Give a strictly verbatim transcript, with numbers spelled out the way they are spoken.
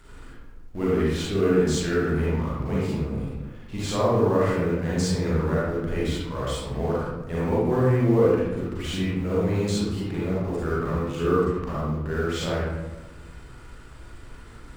Willie stood and stared at him unblinkingly. He saw the Russian advancing at a rapid pace across the moor, and look where he would, could perceive no means of keeping up with her unobserved upon the bare side